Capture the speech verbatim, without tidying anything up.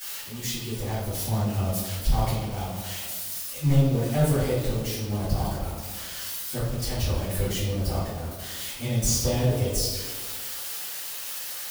And you should get to have the fun of talking about, name whatever head coach you want to talk about, or potential head coach you want to talk about. And instead, it's